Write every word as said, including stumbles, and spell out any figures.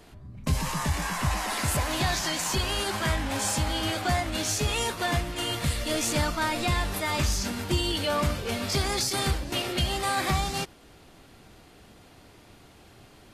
想要说喜欢你，喜欢你，喜欢你，有些话压在心底，永远只是秘密。